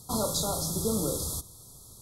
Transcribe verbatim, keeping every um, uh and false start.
I helped her out to begin with.